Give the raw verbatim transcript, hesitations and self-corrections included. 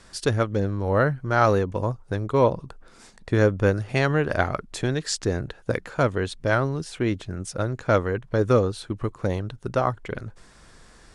to have been more malleable than gold, to have been hammered out to an extent that covers boundless regions uncovered by those who proclaimed the doctrine.